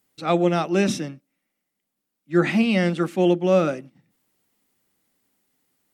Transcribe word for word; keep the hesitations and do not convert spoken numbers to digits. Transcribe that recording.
I will not listen. Your hands are full of blood.